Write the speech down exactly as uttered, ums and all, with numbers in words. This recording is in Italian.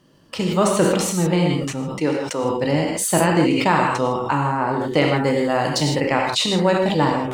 che il vostro prossimo evento di ottobre sarà dedicato al tema del gender gap. Ce ne vuoi parlare?